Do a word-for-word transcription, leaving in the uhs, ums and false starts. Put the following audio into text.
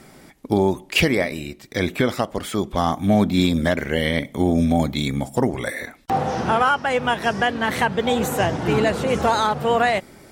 وكريايت الكل خبر سوبا مودي مرة ومودي مقرولة رابي ما خبلنا خبنيسا إلى شيطة آطوري